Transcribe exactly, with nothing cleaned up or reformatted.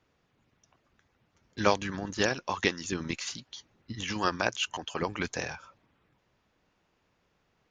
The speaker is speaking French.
Lors du mondial organisé au Mexique, il joue un match contre l'Angleterre.